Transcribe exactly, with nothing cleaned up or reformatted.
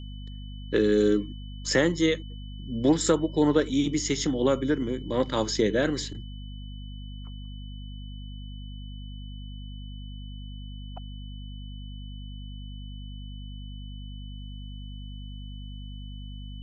Ee, Sence Bursa bu konuda iyi bir seçim olabilir mi? Bana tavsiye eder misin?